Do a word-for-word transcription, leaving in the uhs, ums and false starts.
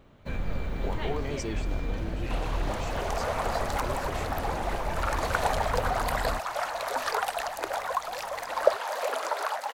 One organization that manages